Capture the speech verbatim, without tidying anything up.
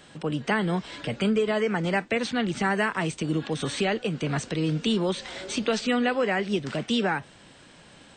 Metropolitano, que atenderá de manera personalizada a este grupo social en temas preventivos, situación laboral y educativa.